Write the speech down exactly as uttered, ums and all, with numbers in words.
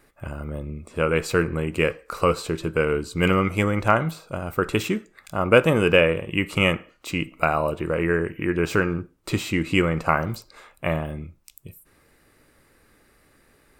Um, and so they certainly get closer to those minimum healing times uh, for tissue. Um, but at the end of the day, you can't cheat biology, right? You're, you're there's certain tissue healing times, and if